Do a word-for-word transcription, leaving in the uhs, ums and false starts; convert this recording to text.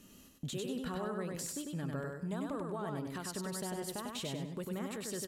J D Power ranks Sleep Number number one in customer satisfaction with mattresses